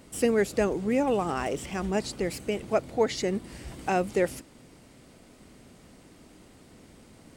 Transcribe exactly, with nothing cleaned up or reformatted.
Consumers don't realize how much they're spent, what portion of their